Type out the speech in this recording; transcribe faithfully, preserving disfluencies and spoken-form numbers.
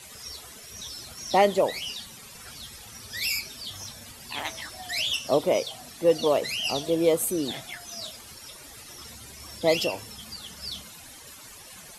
Banjo. Okay, good boy. I'll give you a seed. Banjo.